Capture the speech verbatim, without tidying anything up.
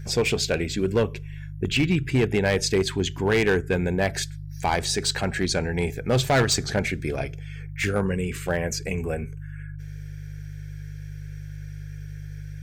social studies, you would look, the G D P of the United States was greater than the next five, six countries underneath it. And those five or six countries would be like Germany, France, England.